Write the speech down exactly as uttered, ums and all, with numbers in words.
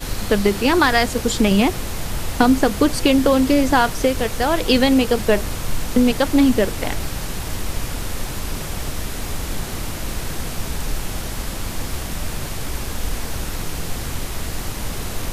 कर देती है। हमारा ऐसा कुछ नहीं है, हम सब कुछ स्किन टोन के हिसाब से करते हैं और इवन मेकअप करते मेकअप नहीं करते हैं।